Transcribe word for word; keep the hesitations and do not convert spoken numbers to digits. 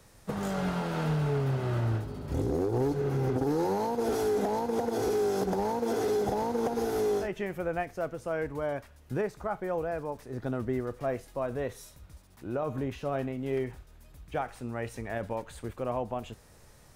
Stay tuned for the next episode where this crappy old airbox is going to be replaced by this lovely shiny new Jackson Racing airbox. We've got a whole bunch of